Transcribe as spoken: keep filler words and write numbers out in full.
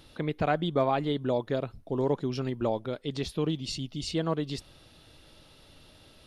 che metterebbe i bavagli ai blogger, coloro che usano i blog, e gestori di siti siano registrati